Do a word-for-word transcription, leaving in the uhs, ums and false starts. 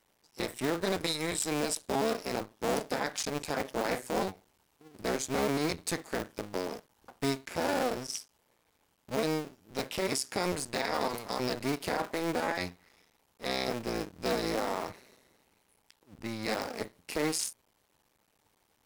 if you're going to be using this bullet in a bolt-action type rifle, there's no need to crimp the bullet, because when the case comes down on the decapping die and the the, uh, the uh, case